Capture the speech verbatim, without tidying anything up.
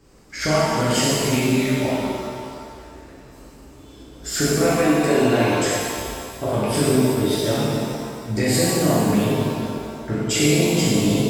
Short version theory one. Supramental light of absolute wisdom doesn't know me to change me